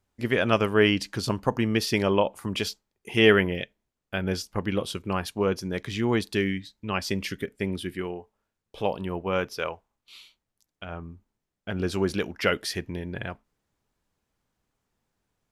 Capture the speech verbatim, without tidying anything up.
give it another read, because I'm probably missing a lot from just hearing it. And there's probably lots of nice words in there, because you always do nice, intricate things with your plot and your words, El. Um, and there's always little jokes hidden in there.